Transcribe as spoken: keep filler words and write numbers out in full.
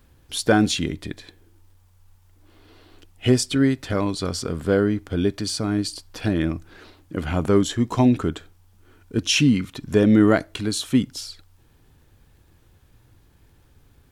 substantiated. History tells us a very politicized tale of how those who conquered achieved their miraculous feats.